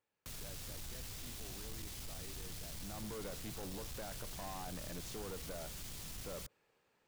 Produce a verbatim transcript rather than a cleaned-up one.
that, that gets people really excited, that number that people look back upon, and it's sort of the, the